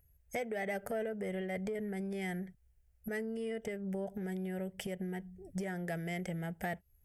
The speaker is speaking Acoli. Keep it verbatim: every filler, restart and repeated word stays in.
Edward Akol obedo ladit manyien ma ngiyo te buk ma nyuto kit ma jangamente mapat